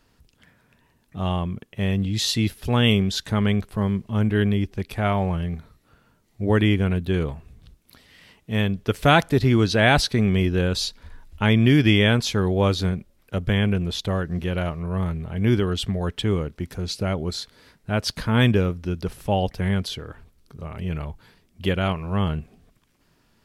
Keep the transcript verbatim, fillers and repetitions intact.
um, and you see flames coming from underneath the cowling, what are you going to do? And the fact that he was asking me this, I knew the answer wasn't abandon the start and get out and run. I knew there was more to it, because that was that's kind of the default answer, uh, you know, get out and run.